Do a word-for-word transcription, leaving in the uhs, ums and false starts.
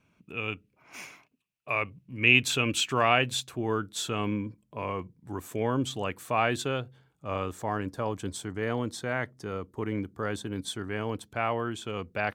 uh, uh, made some strides toward some uh, reforms like FISA, uh, the Foreign Intelligence Surveillance Act, uh, putting the president's surveillance powers uh, back